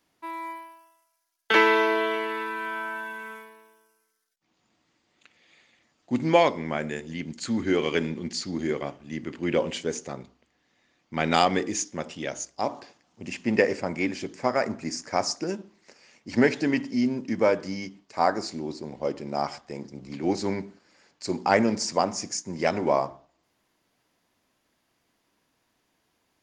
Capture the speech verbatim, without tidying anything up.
Guten Morgen, meine lieben Zuhörerinnen und Zuhörer, liebe Brüder und Schwestern. Mein Name ist Matthias App und ich bin der evangelische Pfarrer in Blieskastel. Ich möchte mit Ihnen über die Tageslosung heute nachdenken, die Losung zum einundzwanzigsten Januar.